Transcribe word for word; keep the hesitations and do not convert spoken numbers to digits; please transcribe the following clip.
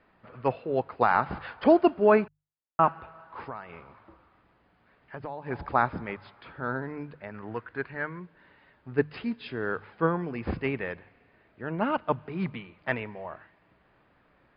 the whole class, told the boy to stop crying. As all his classmates turned and looked at him, the teacher firmly stated, "You're not a baby anymore."